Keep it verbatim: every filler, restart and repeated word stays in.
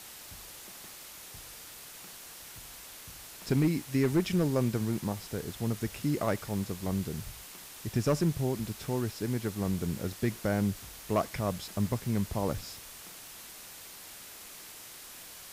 To me, the original London Routemaster is one of the key icons of London. It is as important to tourists' image of London as Big Ben, black cabs and Buckingham Palace.